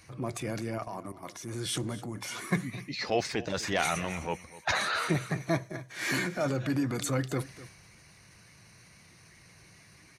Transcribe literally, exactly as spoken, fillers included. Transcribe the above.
Materie Ahnung hat. Das ist schon mal gut. Ich hoffe, dass ich Ahnung habe. Ja, da bin ich überzeugt.